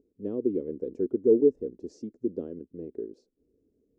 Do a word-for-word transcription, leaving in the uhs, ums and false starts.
Now the young inventor could go with him to seek the diamond makers.